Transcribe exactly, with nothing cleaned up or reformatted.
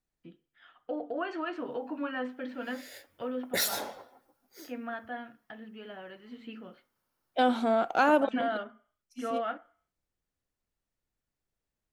Sí. O, o eso, eso, o como las personas o los papás que matan a los violadores de sus hijos. Ajá. ¿Te ha Ah, bueno, pasado? sí, sí. Yo